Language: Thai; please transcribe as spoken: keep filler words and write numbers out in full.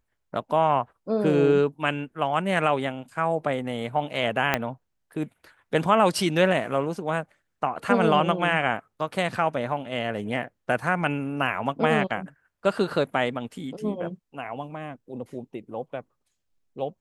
แล้วก็อืคือมมันร้อนเนี่ยเรายังเข้าไปในห้องแอร์ได้เนาะคือเป็นเพราะเราชินด้วยแหละเรารู้สึกว่าต่ออืถ้ามันร้อนมากๆมอ่ะก็แค่เข้าไปห้องแอร์อะไรเงี้ยแต่ถ้ามันหนาวอืมากๆอ่ะก็คือเคยไปบางที่อืที่แบบมหนาวมากๆอุณหภูมิติดลบแบบลบ